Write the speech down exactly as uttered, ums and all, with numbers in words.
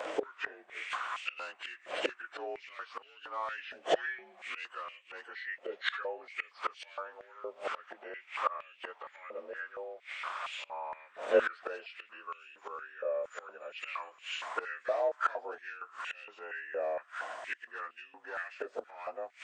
And then keep, keep your tools nice and organized and clean. Make a, make a sheet that shows the, the firing order like you did. Uh, get the, find the manual. Um, and your space should be very, very uh, organized. Now, the valve cover here has a, uh, you can get a new gasket from Honda.